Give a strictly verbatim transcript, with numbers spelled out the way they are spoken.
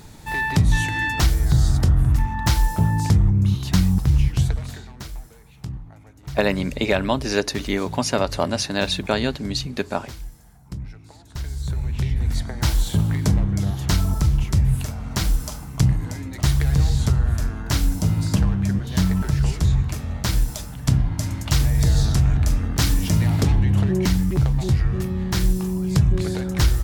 Elle anime également des ateliers au Conservatoire national supérieur de musique de Paris.